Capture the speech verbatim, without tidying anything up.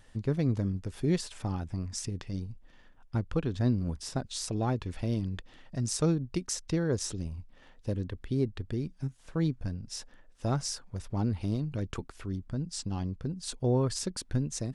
Giving them the first farthing, said he, I put it in with such sleight of hand, and so dexterously, that it appeared to be a threepence. Thus with one hand I took threepence, ninepence, or sixpence at